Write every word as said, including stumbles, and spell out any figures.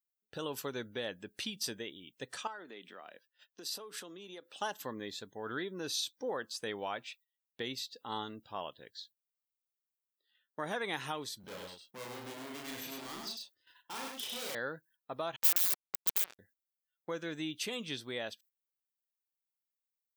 pillow for their bed, the pizza they eat, the car they drive, the social media platform they support, or even the sports they watch based on politics. We're having a house built. Where we'll be moving in a few months. I care about whether the changes we asked